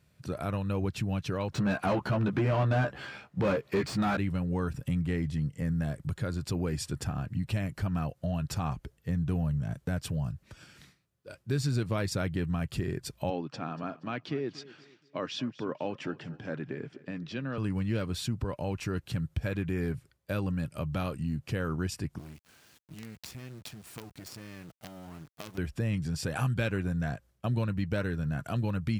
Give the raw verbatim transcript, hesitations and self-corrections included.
I don't know what you want your ultimate outcome to be on that, but it's not even worth engaging in that because it's a waste of time. You can't come out on top in doing that. That's one. This is advice I give my kids all the time. I, my kids are super ultra competitive, and generally when you have a super ultra competitive element about you characteristically, you tend to focus in on other things and say, I'm better than that. I'm going to be better than that. I'm going to beat